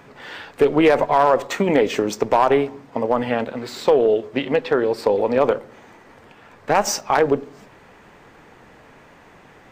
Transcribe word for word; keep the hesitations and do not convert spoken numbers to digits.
that we have are of two natures, the body on the one hand and the soul, the immaterial soul, on the other. That's, I would